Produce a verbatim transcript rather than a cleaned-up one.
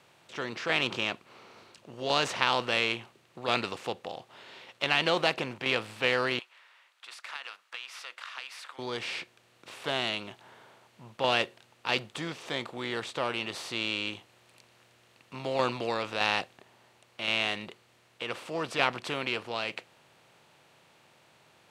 during training camp was how they run to the football. And I know that can be a very just kind of basic high schoolish thing, but I do think we are starting to see more and more of that, and it affords the opportunity of, like,